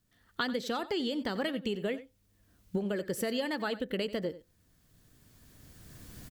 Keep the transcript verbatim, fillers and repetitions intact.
அந்த ஷாட்டை ஏன் தவற விட்டீர்கள்? உங்களுக்கு சரியான வாய்ப்பு கிடைத்தது.